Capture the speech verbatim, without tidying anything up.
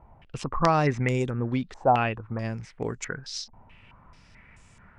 a surprise made on the weak side of man's fortress.